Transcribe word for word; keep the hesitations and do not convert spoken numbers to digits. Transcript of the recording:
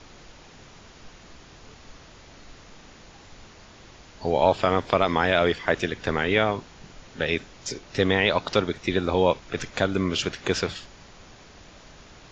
هو اه فعلا فرق معايا قوي في حياتي الاجتماعية. بقيت اجتماعي اكتر بكتير، اللي هو بتتكلم مش بتتكسف.